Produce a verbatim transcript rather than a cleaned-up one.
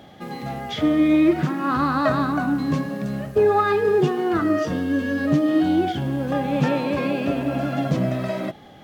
池塘鸳鸯戏水。